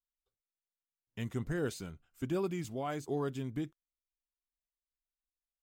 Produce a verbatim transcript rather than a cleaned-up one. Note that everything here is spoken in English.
In comparison, Fidelity's Wise Origin Bitcoin